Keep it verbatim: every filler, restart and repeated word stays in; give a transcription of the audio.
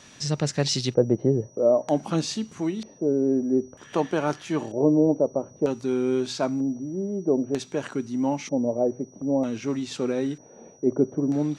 C'est ça, Pascal, si je dis pas de bêtises. Euh, en principe, oui. Euh, les températures remontent à partir de samedi. Donc j'espère que dimanche, on aura effectivement un joli soleil et que tout le monde